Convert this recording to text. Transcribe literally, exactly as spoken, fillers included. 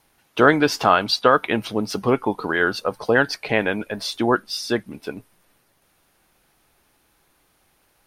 During this time, Stark influenced the political careers of Clarence Cannon and Stuart Symington.